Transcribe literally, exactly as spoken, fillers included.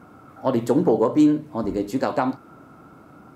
我哋總部嗰邊，我哋嘅主教監